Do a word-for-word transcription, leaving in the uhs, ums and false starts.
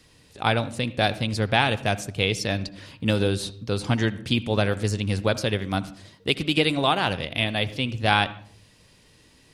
I don't think that things are bad if that's the case. And, you know, those those hundred people that are visiting his website every month, they could be getting a lot out of it. And I think that